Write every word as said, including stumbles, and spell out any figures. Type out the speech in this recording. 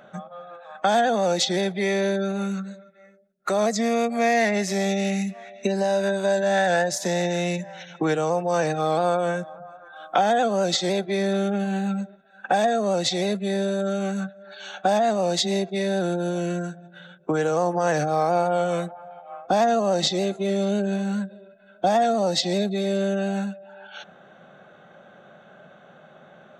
I worship you. God, you're amazing. Your love everlasting. With all my heart, I worship you. I worship you. I worship you. With all my heart, I worship you. I worship you.